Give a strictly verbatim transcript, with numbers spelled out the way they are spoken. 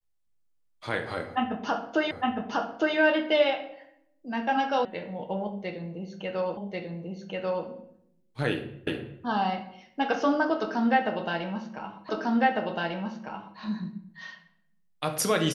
はいはい。なんかパッと言、なんかパッと言われて、なかなかっても思ってるんですけど、思ってるんですけど、はい。はい。なんかそんなこと考えたことありますかと考えたことありますか？あ、つまり、